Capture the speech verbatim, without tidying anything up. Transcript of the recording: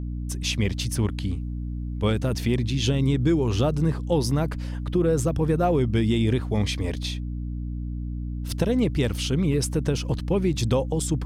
z śmierci córki. Poeta twierdzi, że nie było żadnych oznak, które zapowiadałyby jej rychłą śmierć. W terenie pierwszym jest też odpowiedź do osób